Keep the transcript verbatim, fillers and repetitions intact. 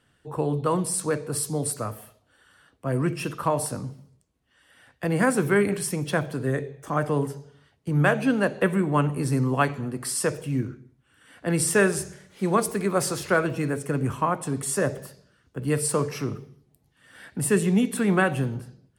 called Don't Sweat the Small Stuff by Richard Carlson. And he has a very interesting chapter there titled, Imagine that everyone is enlightened except you. And he says he wants to give us a strategy that's going to be hard to accept, but yet so true. And he says you need to imagine